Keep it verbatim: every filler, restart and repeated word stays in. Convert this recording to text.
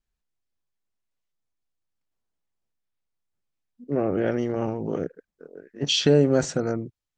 ما- يعني ما هو الشاي مثلا.